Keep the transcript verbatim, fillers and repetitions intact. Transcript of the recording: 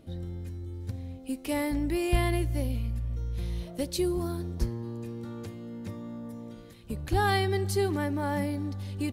You can be anything that you want. You climb into my mind, you